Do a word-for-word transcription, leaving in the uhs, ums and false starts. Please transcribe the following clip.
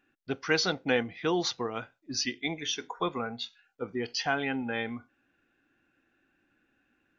The present name Hillsborough is the English equivalent of the Italian name